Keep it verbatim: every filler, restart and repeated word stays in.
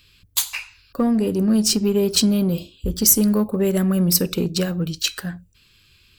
Kongo erimu ekibira ekinene ekisinga okubeeramu emisota egya buli kika.